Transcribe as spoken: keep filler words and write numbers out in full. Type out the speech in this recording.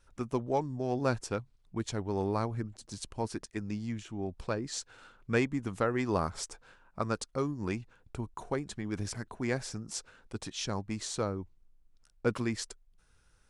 that the one more letter, which I will allow him to deposit in the usual place, may be the very last, and that only to acquaint me with his acquiescence that it shall be so. At least,